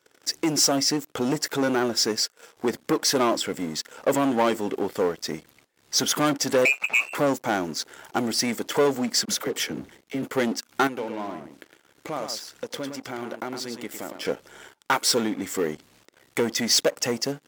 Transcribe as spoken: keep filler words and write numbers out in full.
It's incisive political analysis with books and arts reviews of unrivalled authority. Subscribe today, twelve pounds, and receive a twelve-week subscription in print and online, plus a twenty pounds Amazon gift voucher, absolutely free. Go to spectator